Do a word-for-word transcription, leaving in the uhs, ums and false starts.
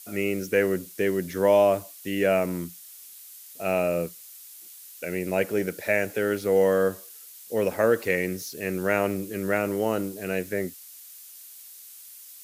means they would they would draw the um uh I mean likely the Panthers or or the Hurricanes in round in round one, and I think